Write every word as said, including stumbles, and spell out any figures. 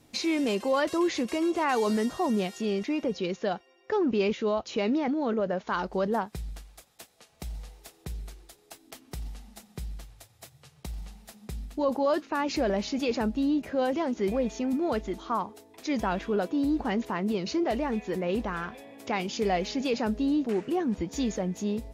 是美国都是跟在我们后面紧追的角色，更别说全面没落的法国了。我国发射了世界上第一颗量子卫星墨子号，制造出了第一款反隐身的量子雷达，展示了世界上第一部量子计算机。